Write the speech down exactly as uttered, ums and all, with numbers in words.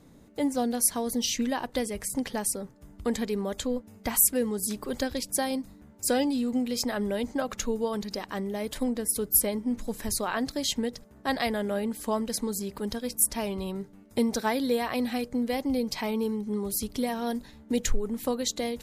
In Sondershausen Schüler ab der sechsten Klasse. Unter dem Motto »Das will Musikunterricht sein« sollen die Jugendlichen am neunten Oktober unter der Anleitung des Dozenten Professor André Schmidt an einer neuen Form des Musikunterrichts teilnehmen. In drei Lehreinheiten werden den teilnehmenden Musiklehrern Methoden vorgestellt,